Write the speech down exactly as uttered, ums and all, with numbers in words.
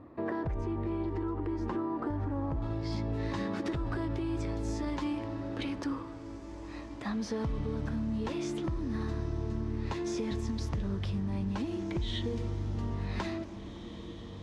Как теперь друг без друга врозь, вдруг обидятся и придут. Там за облаком есть луна, сердцем строки на ней пиши.